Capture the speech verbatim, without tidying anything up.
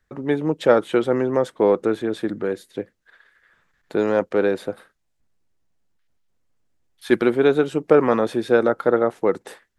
mis muchachos, a mis mascotas y a Silvestre. Entonces me da pereza. Sí, prefiero ser Superman, así sea la carga fuerte.